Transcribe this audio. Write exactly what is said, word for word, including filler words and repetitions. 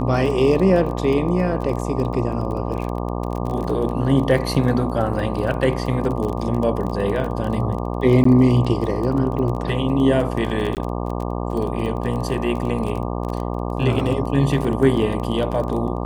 By air या train या taxi करके जाना होगा फिर? वो तो नहीं, टैक्सी में तो कहाँ जाएंगे यार, टैक्सी में तो बहुत लंबा पड़ जाएगा जाने में। ट्रेन में ही ठीक रहेगा मेरे को लगता है। ट्रेन या फिर वो एयरप्लेन से देख लेंगे, लेकिन एयरप्लेन से फिर वही है कि आप तो